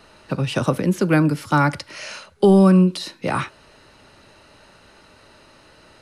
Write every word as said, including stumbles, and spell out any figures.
Ich habe euch auch auf Instagram gefragt. Und ja,